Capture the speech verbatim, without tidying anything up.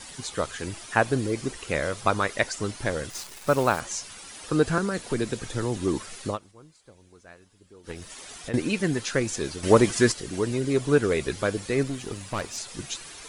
instruction had been laid with care by my excellent parents, but alas, from the time I quitted the paternal roof, not one stone was added to the building, and even the traces of what existed were nearly obliterated by the deluge of vice which